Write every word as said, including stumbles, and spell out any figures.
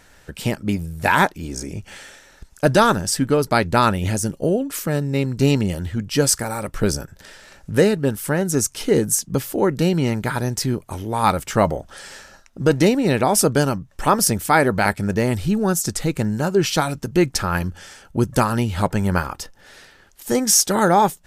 It can't be that easy. Adonis, who goes by Donnie, has an old friend named Damien who just got out of prison. They had been friends as kids before Damien got into a lot of trouble. But Damien had also been a promising fighter back in the day, and he wants to take another shot at the big time with Donnie helping him out. Things start off